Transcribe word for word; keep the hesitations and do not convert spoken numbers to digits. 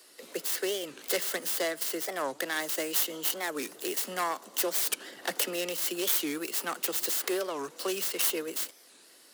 between different services and organisations. You know, it, it's not just a community issue, it's not just a school or a police issue, it's